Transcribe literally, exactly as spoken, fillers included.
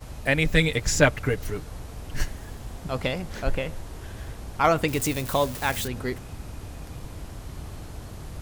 Anything except grapefruit. Okay, okay. I don't think it's even called actually grape.